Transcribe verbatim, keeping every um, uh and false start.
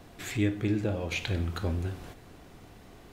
vier Bilder ausstellen konnte.